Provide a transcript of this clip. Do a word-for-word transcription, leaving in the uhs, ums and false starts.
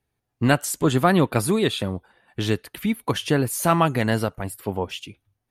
Nadspodziewanie okazuje się, że tkwi w Kościele sama geneza państwowości